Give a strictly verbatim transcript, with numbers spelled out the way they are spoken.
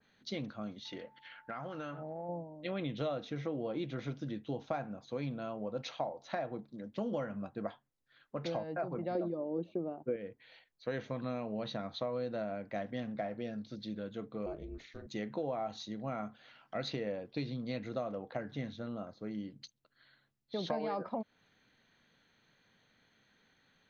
健康一些。然后呢，哦，因为你知道，其实我一直是自己做饭的，所以呢，我的炒菜会，中国人嘛，对吧？我炒对，就比较菜会比较。油是吧？对，所以说呢，我想稍微的改变改变自己的这个饮食结构啊、习惯啊，而且最近你也知道的，我开始健身了，所以就稍微的更要控。